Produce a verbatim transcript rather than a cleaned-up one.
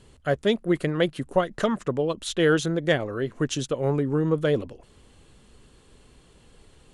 I think we can make you quite comfortable upstairs in the gallery, which is the only room available.